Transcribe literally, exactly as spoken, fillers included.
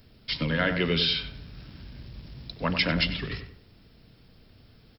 Personally, I give us one chance in three.